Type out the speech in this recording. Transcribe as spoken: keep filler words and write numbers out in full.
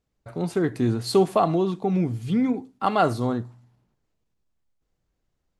Com certeza. Sou famoso como vinho amazônico.